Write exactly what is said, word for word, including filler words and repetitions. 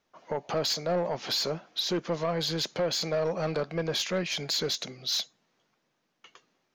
or personnel officer supervises personnel and administration systems.